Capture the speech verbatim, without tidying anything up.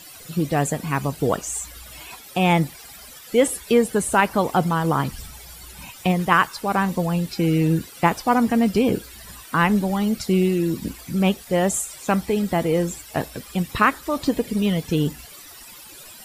who doesn't have a voice. And this is the cycle of my life. And that's what I'm going to, that's what I'm going to do. I'm going to make this something that is uh, impactful to the community